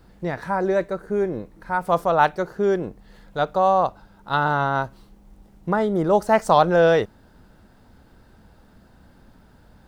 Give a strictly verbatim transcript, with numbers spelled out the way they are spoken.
เนี่ยค่าเลือดก็ขึ้นค่าฟอสฟอรัสก็ขึ้นแล้วก็ไม่มีโรคแทรกซ้อนเลย